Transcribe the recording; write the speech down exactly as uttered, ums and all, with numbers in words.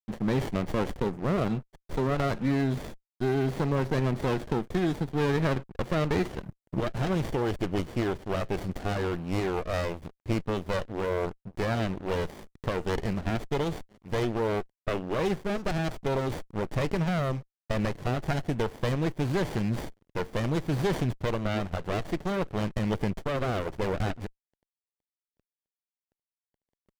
information on SARS-CoV one, so why not use the similar thing on SARS-CoV two since we already had a foundation? What, how many stories did we hear throughout this entire year of people that were down with COVID in the hospitals? They were away from the hospitals, were taken home, and they contacted their family physicians. Their family physicians put them on hydroxychloroquine, and within twelve hours they were out.